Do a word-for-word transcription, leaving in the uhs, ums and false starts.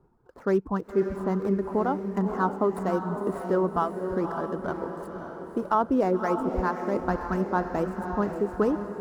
three point two percent in the quarter, and household savings is still above pre-COVID levels. The R B A raised the cash rate by twenty-five basis points this week,